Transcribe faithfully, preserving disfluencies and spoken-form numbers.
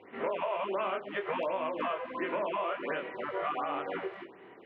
Голос не голос, его не слыхать.